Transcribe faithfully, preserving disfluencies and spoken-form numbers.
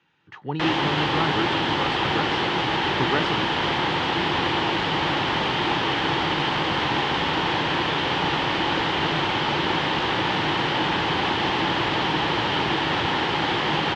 twenty-eight million drivers plus Progressive. Progressive.